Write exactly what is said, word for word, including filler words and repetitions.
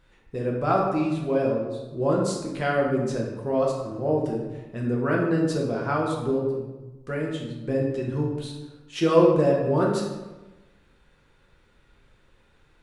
that about these wells, once the caravans had crossed and halted, and the remnants of a house built of branches bent in hoops showed that once